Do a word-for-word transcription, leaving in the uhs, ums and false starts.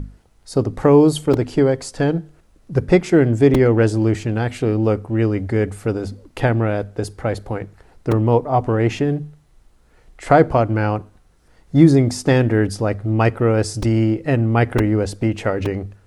So the pros for the Q X ten, the picture and video resolution actually look really good for this camera at this price point. The remote operation, tripod mount, using standards like micro S D and micro U S B charging